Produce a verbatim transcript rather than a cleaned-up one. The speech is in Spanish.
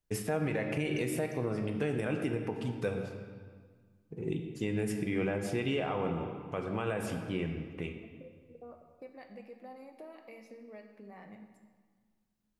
Esta, mira que esta de conocimiento general tiene poquitas. Eh, ¿quién escribió la serie? Ah, bueno, pasemos a la siguiente. Pero, ¿qué pla- ¿de qué planeta es el Red Planet?